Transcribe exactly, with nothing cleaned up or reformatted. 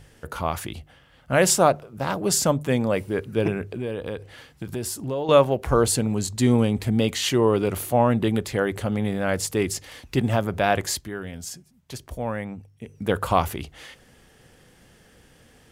or coffee. And I just thought that was something like that that, it, that, it, that this low-level person was doing to make sure that a foreign dignitary coming to the United States didn't have a bad experience just pouring their coffee.